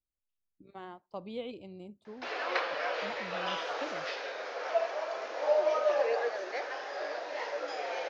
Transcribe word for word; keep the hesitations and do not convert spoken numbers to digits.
ما طبيعي إن أنتم لأ، ما هو مش كده.